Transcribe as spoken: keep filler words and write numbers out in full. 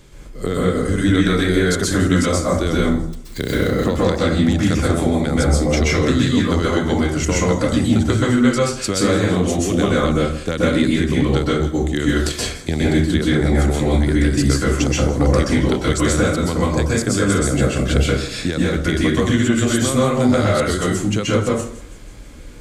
huruvida det ska förbjudas att äh, prata i mobiltelefon medan man kör bil, och det har ju kommit förslag att det inte förbjudas. Sverige är en av de få länder där det är tillåtet, och enligt utredningen från B T I ska fortsatt vara tillåtet. Och istället ska man ha tekniska lösningar som kanske hjälper till. Vad tycker du som lyssnar om det här? Ska vi fortsätta